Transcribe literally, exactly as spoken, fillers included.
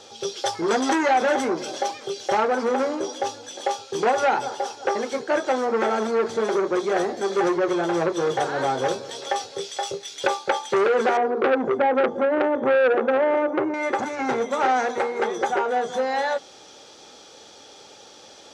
लंबी यादव जी सागर भूमि बोल रहा इनके कर करने द्वारा भी एक सौ रुपया है। नंदे भैया के लाने बहुत बहुत धन्यवाद है। सबसे बोलो मीठी वाली सबसे